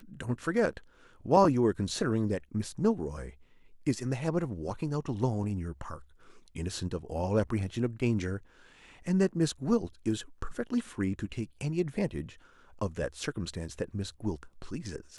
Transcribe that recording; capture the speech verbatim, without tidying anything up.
Don't forget, while you are considering that Miss Milroy is in the habit of walking out alone in your park, innocent of all apprehension of danger, and that Miss Gwilt is perfectly free to take any advantage of that circumstance that Miss Gwilt pleases.